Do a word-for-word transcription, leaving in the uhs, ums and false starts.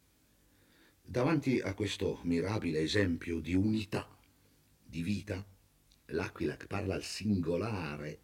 Davanti a questo mirabile esempio di unità di vita, l'aquila che parla al singolare